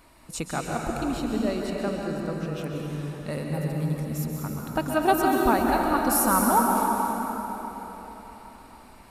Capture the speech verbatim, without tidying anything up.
ciekawe. A póki mi się wydaje ciekawe, to jest dobrze, jeżeli e, nawet mnie nikt nie słucha. No to tak zawraca do pajka, to ma to samo.